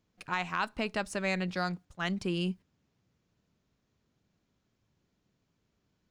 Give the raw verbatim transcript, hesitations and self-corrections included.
I have picked up Savannah drunk plenty.